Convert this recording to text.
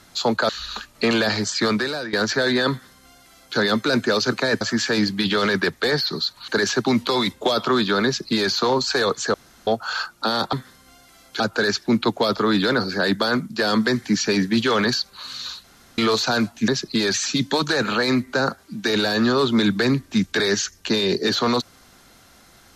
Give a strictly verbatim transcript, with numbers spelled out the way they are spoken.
son casos. En la gestión de la DIAN se habían, se habían planteado cerca de casi seis billones de pesos, trece punto cuatro billones, y eso se, se bajó a, a tres punto cuatro billones, o sea, ahí van, ya van veintiséis billones. Los antes y el tipo de renta del año dos mil veintitrés, que eso no